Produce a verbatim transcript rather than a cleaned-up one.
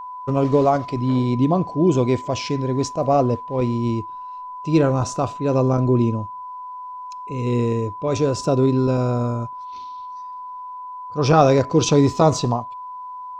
il gol anche di, di Mancuso che fa scendere questa palla e poi tira una staffilata all'angolino. E poi c'è stato il Crociata che accorcia le distanze, ma